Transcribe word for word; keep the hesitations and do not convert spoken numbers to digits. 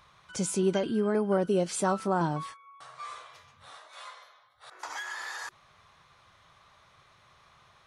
To see that you are worthy of self-love.